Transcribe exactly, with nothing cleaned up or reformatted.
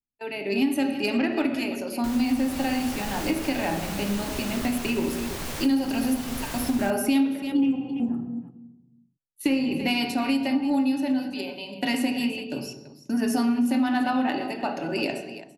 Febrero y en septiembre, porque esos son meses tradicionales que realmente no tienen festivos. Y nosotros estamos acostumbrados siempre, siempre. Sí, de hecho ahorita en junio se nos vienen tres seguiditos. Entonces son semanas laborales de cuatro días.